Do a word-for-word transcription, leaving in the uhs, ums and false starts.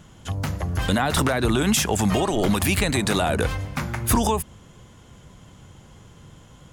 Een uitgebreide lunch of een borrel om het weekend in te luiden. Vroeger